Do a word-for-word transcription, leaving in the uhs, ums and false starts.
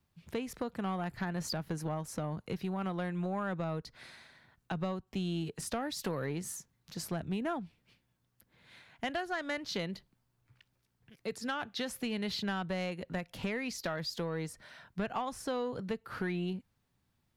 Facebook and all that kind of stuff as well. So if you want to learn more about about the Star Stories, just let me know. And as I mentioned, it's not just the Anishinaabe that carry Star Stories, but also the Cree